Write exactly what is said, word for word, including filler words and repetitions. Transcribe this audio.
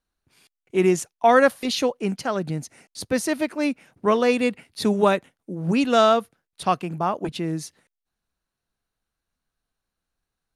It is artificial intelligence, specifically related to what we love talking about, which is